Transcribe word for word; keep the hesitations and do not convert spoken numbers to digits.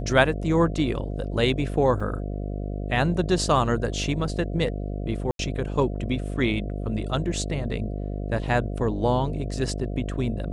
dreaded the ordeal that lay before her, and the dishonor that she must admit before she could hope to be freed from the understanding that had for long existed between them.